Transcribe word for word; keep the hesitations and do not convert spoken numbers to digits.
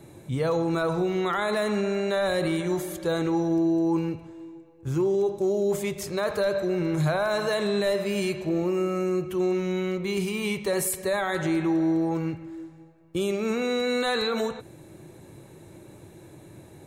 يوم هم على النار يفتنون ذوقوا فتنتكم هذا الذي كنتم به تستعجلون إن المتقين